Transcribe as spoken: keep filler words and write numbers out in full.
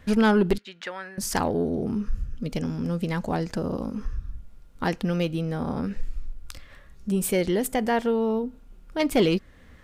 Jurnalul lui Bridget Jones sau, uite, nu, nu vine cu alt, alt nume din, din seriile astea, dar înțelegi.